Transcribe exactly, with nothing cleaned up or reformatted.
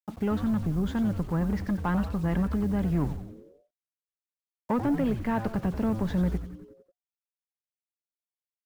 απλώς αναπηδούσαν με το που έβρισκαν πάνω στο δέρμα του λιονταριού. Όταν τελικά το κατατρόπωσε με την